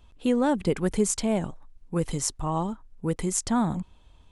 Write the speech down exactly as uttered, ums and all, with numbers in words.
He loved it with his tail, with his paw, with his tongue.